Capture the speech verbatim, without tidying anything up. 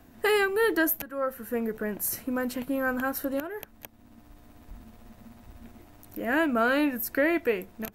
Hey, I'm gonna dust the door for fingerprints. You mind checking around the house for the owner? Yeah, I mind. It's creepy. No